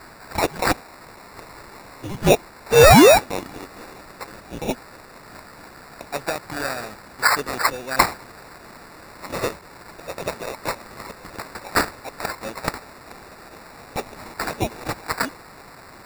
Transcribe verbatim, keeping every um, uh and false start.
I've got the, uh, the signal so loud.